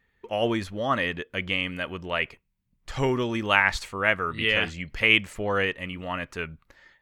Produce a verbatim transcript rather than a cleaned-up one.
always wanted a game that would like totally last forever because yeah. you paid for it and you wanted to